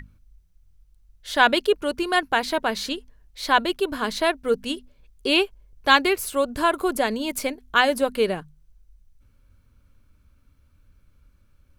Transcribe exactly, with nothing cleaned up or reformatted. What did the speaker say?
সাবেকি প্রতিমার পাশাপাশি সাবেকি ভাষার প্রতি এ তাঁদের শ্রদ্ধার্ঘ্য জানিয়েছেন আয়োজকেরা।